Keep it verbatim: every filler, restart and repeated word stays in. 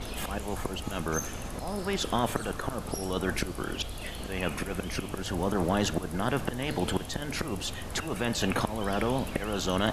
five oh first member always offered to carpool other troopers. They have driven troopers who otherwise would not have been able to attend troops to events in Colorado, Arizona,